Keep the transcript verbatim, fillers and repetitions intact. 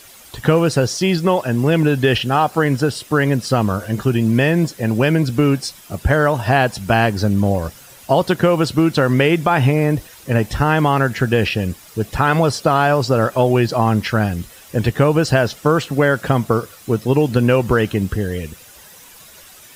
Tecovas has seasonal and limited edition offerings this spring and summer, including men's and women's boots, apparel, hats, bags, and more. All Tecovas boots are made by hand in a time-honored tradition with timeless styles that are always on trend. And Tecovas has first wear comfort with little to no break-in period.